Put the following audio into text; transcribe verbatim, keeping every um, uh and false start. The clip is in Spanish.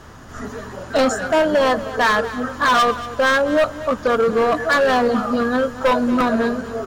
Esta lealtad a Octavio otorgó a la legión el cognomen